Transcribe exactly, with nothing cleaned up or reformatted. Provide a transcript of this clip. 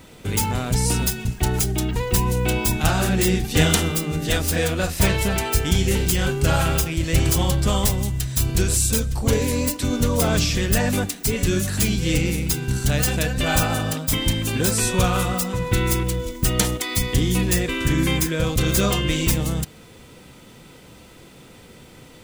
Grimace. Allez, viens, viens faire la fête. Il est bien tard, il est grand temps de secouer tous nos H L M et de crier très très tard le soir. Il n'est plus l'heure de dormir.